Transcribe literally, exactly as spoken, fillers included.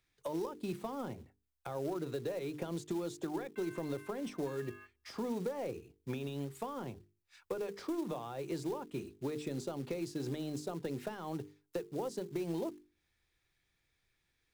A lucky find. Our word of the day comes to us directly from the French word trouver, meaning find. But a trouvaille is lucky, which in some cases means something found that wasn't being looked